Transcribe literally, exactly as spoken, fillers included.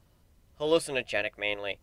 hallucinogenic mainly.